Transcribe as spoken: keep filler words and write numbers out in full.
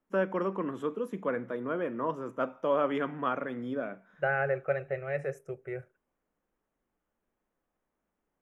está de acuerdo con nosotros y cuarenta y nueve no, o sea, está todavía más reñida. Dale, el cuarenta y nueve es estúpido.